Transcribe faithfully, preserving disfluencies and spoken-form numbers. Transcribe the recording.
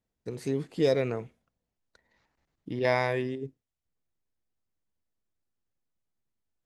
Eu não sei o que era, não. E aí,